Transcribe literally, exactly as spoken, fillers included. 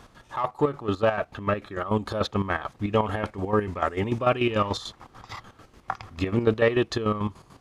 How quick was that to make your own custom map? You don't have to worry about anybody else giving the data to them.